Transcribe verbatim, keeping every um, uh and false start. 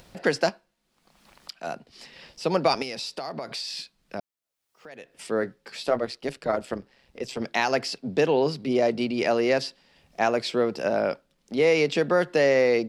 Krista, uh, someone bought me a Starbucks uh, credit for a Starbucks gift card from, it's from Alex Biddles, B I D D L E S. Alex wrote, uh, yay, it's your birthday.